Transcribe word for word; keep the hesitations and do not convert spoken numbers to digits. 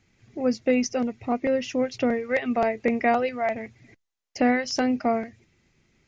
was based on a popular short story written by Bengali writer Tara Sankar.